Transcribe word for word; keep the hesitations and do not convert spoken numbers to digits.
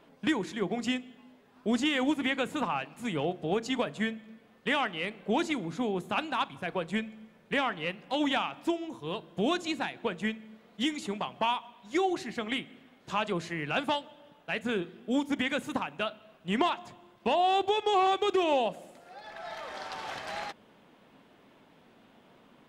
六十六公斤，五届乌兹别克斯坦自由搏击冠军，零二年国际武术散打比赛冠军，零二年欧亚综合搏击赛冠军，英雄榜八，优势胜利。他就是蓝方，来自乌兹别克斯坦的尼玛特·巴巴穆罕默多夫。